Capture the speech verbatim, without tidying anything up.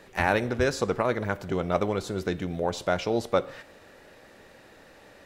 adding to this, so they're probably going to have to do another one as soon as they do more specials. But